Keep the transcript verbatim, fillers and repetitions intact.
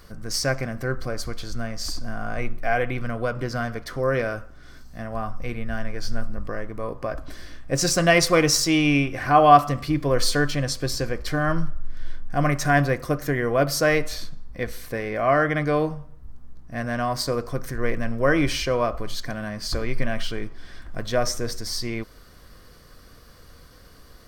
the second and third place, which is nice. Uh, I added even a Web Design Victoria, and well, eighty-nine I guess is nothing to brag about, but it's just a nice way to see how often people are searching a specific term, how many times they click through your website, if they are going to go, and then also the click-through rate, and then where you show up, which is kind of nice. So you can actually adjust this to see